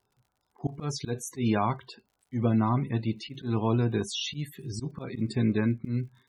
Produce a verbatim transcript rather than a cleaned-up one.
Coopers letzte Jagd übernahm er die Titelrolle des Chief Superintendenten